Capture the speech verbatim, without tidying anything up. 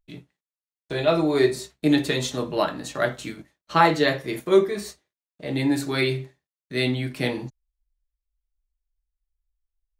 So in other words, inattentional blindness, right? You hijack their focus, and in this way, then you can